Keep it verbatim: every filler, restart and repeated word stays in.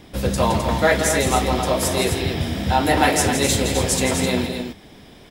For Tom, great to see him up on top stiff. Um, that makes an additional points champion.